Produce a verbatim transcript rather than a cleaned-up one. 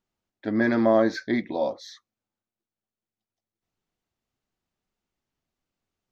to minimize heat loss.